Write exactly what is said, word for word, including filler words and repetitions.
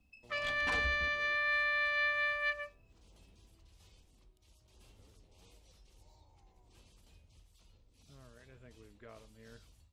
Alright, I think we've got him here.